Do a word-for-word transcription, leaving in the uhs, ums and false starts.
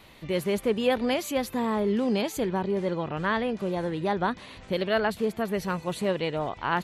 Desde este viernes y hasta el lunes, el barrio del Gorronal, en Collado Villalba, celebra las fiestas de San José Obrero.